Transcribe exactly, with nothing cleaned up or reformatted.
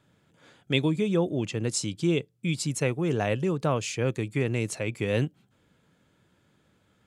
美国约有五成的企业预计在未来六到十二个月内裁员。